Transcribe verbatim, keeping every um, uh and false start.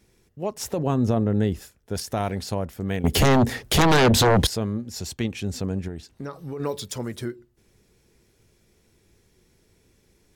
What's the ones underneath the starting side for men? Can can they absorb some suspension, some injuries? No, well, not to Tommy Tu.